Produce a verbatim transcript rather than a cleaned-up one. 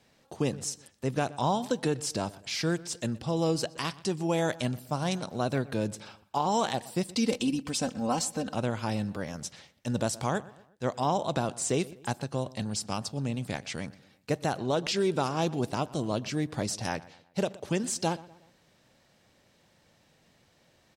Quince. They've got all the good stuff, shirts and polos, activewear, and fine leather goods, all at fifty to eighty percent less than other high-end brands. And the best part? They're all about safe, ethical, and responsible manufacturing. Get that luxury vibe without the luxury price tag. Hit up quince dot com.